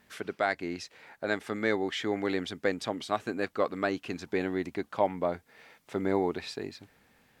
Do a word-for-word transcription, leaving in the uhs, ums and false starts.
for the Baggies. And then for Millwall, Sean Williams and Ben Thompson. I think they've got the makings of being a really good combo for Millwall this season.